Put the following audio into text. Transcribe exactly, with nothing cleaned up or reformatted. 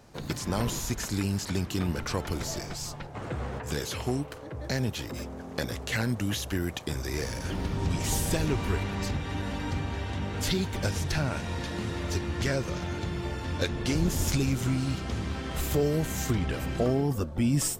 It's now six lanes linking metropolises. There's hope, energy, and a can-do spirit in the air. We celebrate. Take a stand together against slavery, for freedom. All the beasts